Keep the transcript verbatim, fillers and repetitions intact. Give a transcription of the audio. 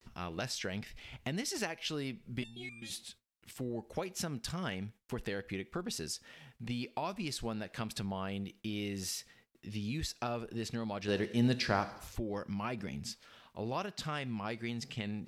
uh, less strength. And this has actually been used for quite some time for therapeutic purposes. The obvious one that comes to mind is the use of this neuromodulator in the trap for migraines. A lot of time migraines can